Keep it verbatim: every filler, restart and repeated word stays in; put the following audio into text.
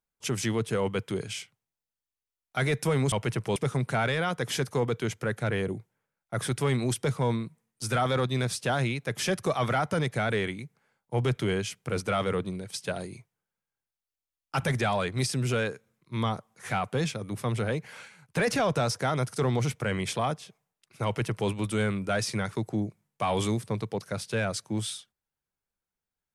čo v živote obetuješ. Ak je tvojim úspechom kariéra, tak všetko obetuješ pre kariéru. Ak sú tvojim úspechom zdravé rodinné vzťahy, tak všetko a vrátane kariéry obetuješ pre zdravé rodinné vzťahy. A tak ďalej. Myslím, že ma chápeš a dúfam, že hej. Tretia otázka, nad ktorou môžeš premýšľať, a opäť ťa pozbudzujem, daj si na chvíľku pauzu v tomto podcaste a skús